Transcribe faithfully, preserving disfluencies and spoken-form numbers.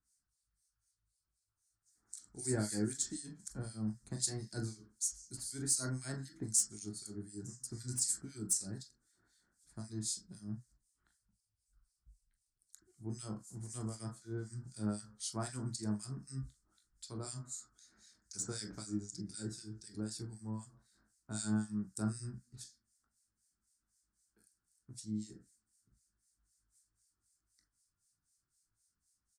Oh ja, Guy Ritchie, äh, kenne ich eigentlich, also ist, würde ich sagen, mein Lieblingsregisseur gewesen, zumindest die frühere Zeit. Fand ich äh, wunder, wunderbarer Film. Äh, Schweine und Diamanten, toller. Das war ja quasi das, der gleiche, der gleiche Humor. Ähm, dann, ich, wie,